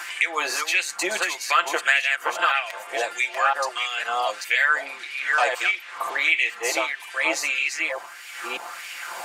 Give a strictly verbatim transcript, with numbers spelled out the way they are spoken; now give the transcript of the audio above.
It was just due to a bunch of magic from now that we worked on a very, like, we created some crazy